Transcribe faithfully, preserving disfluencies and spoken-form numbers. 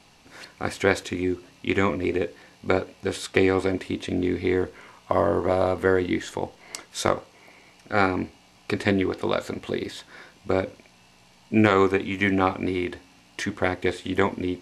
I stress to you, you don't need it, but the scales I'm teaching you here are uh, very useful. So, um, continue with the lesson, please. But know that you do not need to practice. You don't need